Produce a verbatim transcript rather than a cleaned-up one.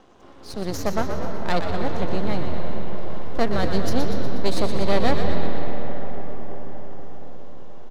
सूर्य सभा आयत number thirty nine. फरमा दीजिए बेशक मेरा रब